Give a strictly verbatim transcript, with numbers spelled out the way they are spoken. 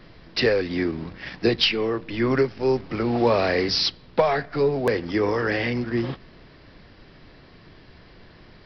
tell you that your beautiful blue eyes sparkle when you're angry?